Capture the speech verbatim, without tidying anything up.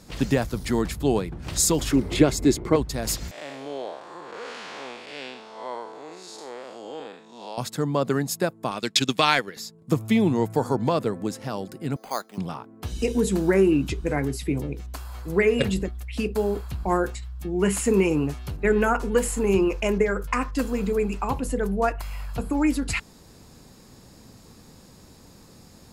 the death of George Floyd, social justice protests, lost her mother and stepfather to the virus. The funeral for her mother was held in a parking lot. It was rage that I was feeling. Rage that people aren't listening. They're not listening, and they're actively doing the opposite of what authorities are telling